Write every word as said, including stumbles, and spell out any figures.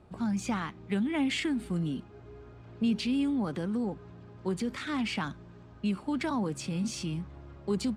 况下仍然顺服你。你指引我的路，我就踏上；你呼召我前行，我就